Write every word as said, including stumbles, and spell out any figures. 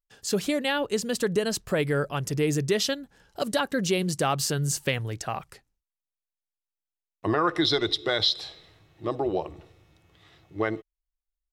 So here now is Mister Dennis Prager on today's edition of Doctor James Dobson's Family Talk. America's at its best, number one, when